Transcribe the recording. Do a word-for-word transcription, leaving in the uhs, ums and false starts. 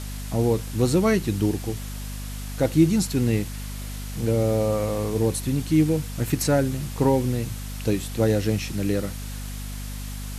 Вот, вызываете дурку, как единственные э, родственники его, официальные, кровные, то есть твоя женщина Лера.